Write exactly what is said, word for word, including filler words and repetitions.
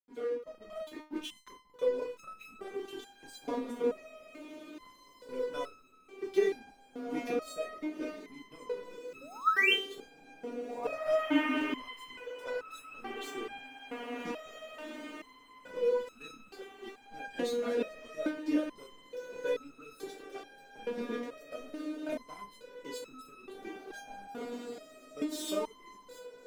very problematic, which don't want marriages is problematic. Now, again, we can say that we know that